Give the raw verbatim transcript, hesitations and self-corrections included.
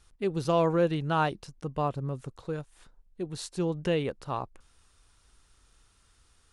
It was already night at the bottom of the cliff. It was still day at top.